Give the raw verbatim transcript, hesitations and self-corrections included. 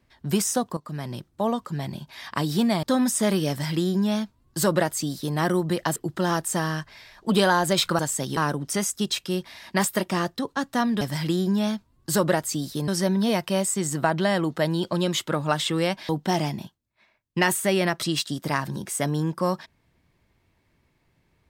vysokokmeny, polokmeny a jiné. Tom se ryje v hlíně, zobrací ji na ruby a uplácá, udělá ze škva zase járů cestičky, nastrká tu a tam do v hlíně, zobrací ji do země jakési zvadlé lupení, o němž prohlašuje pereny. Naseje na příští trávník semínko,